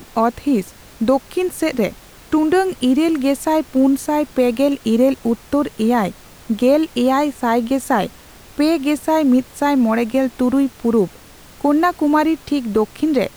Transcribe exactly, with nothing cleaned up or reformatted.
ᱚᱛᱦᱤᱸᱥ ᱫᱚᱠᱠᱷᱤᱱ ᱥᱮᱪ ᱨᱮ ᱴᱩᱰᱟᱹᱜ ᱤᱨᱟᱹᱞ ᱜᱮᱥᱟᱭ ᱯᱩᱱ ᱥᱟᱭ ᱯᱮᱜᱮᱞ ᱤᱨᱟᱹᱞ ᱩᱛᱛᱚᱨ ᱮᱭᱟᱭ ᱜᱮᱞ ᱮᱭᱟᱭ ᱥᱟᱭᱜᱮᱥᱟᱭ ᱯᱮ ᱜᱮᱥᱟᱭ ᱢᱤᱛᱥᱟᱭ ᱢᱚᱲᱮᱜᱮᱞ ᱛᱩᱨᱩᱭ ᱯᱩᱨᱩᱵ ᱠᱚᱱᱭᱟᱠᱩᱢᱟᱨᱤ ᱴᱷᱤᱠ ᱫᱚᱠᱠᱷᱤᱱ ᱨᱮ